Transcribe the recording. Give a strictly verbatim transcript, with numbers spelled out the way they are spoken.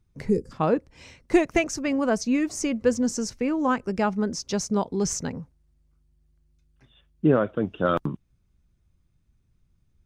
Kirk Hope. Kirk, thanks for being with us. You've said businesses feel like the government's just not listening. Yeah, I think um,